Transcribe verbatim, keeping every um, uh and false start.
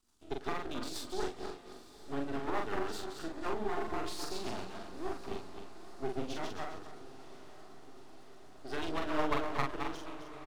The company split when the brothers could no longer stand working with each other. Does anyone know what companies